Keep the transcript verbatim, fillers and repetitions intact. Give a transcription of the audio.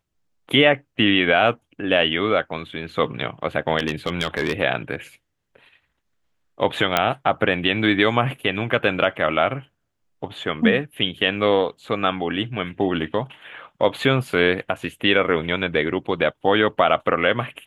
¿Qué actividad le ayuda con su insomnio? O sea, con el insomnio que dije antes. Opción A, aprendiendo idiomas que nunca tendrá que hablar. Opción B, fingiendo sonambulismo en público. Opción C, asistir a reuniones de grupos de apoyo para problemas que